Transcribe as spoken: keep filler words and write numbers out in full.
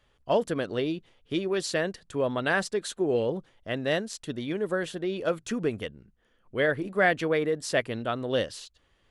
Ultimately, he was sent to a monastic school and thence to the University of Tübingen, where he graduated second on the list.